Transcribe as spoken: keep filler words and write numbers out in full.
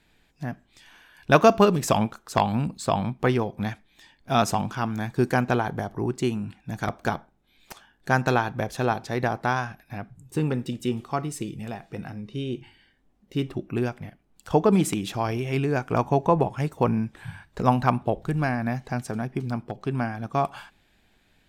นะแล้วก็เพิ่มอีกสอง สอง สองประโยคนะเอ่อสองคำนะคือการตลาดแบบรู้จริงนะครับกับการตลาดแบบฉลาดใช้ data นะครับซึ่งเป็นจริงๆข้อที่สี่นี่แหละเป็นอันที่ที่ถูกเลือกเนี่ยเขาก็มีสี่ช้อยให้เลือกแล้วเขาก็บอกให้คนลองทำปกขึ้นมานะทางสำนักพิมพ์ทำปกขึ้นมาแล้วก็